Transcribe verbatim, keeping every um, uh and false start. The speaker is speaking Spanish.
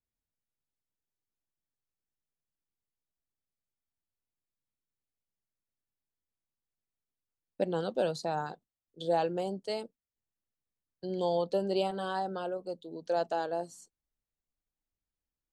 Fernando, pero o sea, realmente no tendría nada de malo que tú trataras